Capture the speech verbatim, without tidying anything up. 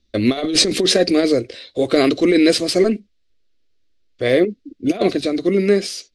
ما بلاي ستيشن اربعة ساعة ما نزل هو كان عند كل الناس مثلا. فاهم؟ لا، ما كانش عند كل الناس.